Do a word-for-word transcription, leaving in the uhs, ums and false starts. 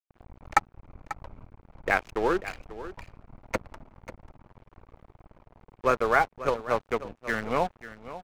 Gas storage. Gas storage. Leather wrap. Tilt and telescope and steering wheel. Steering wheel.